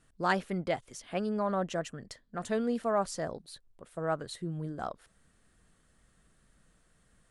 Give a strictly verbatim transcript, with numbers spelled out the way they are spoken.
Life and death is hanging on our judgment, not only for ourselves, but for others whom we love.